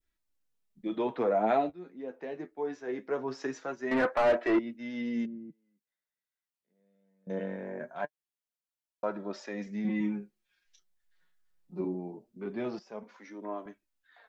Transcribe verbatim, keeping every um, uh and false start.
do doutorado e até depois aí para vocês fazerem a parte aí de é, a de vocês de do meu Deus do céu, me fugiu o nome